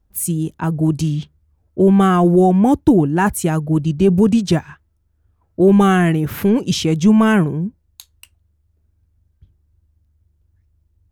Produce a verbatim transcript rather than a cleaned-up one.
ti Agodi. O máa wọ mọ́tò láti Agodi dé Bódìjà. O máa rìn fún ìṣẹ́jú márùn-ún.